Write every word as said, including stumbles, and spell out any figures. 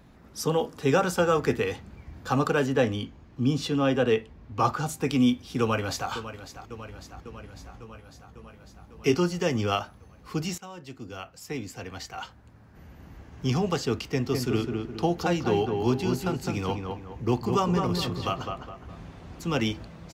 その手軽さが受けて鎌倉時代に民衆の間で爆発的に広まりました。江戸時代には藤沢宿が整備されました。日本橋を起点とする東海道五十三次のろくばんめの宿場、つまり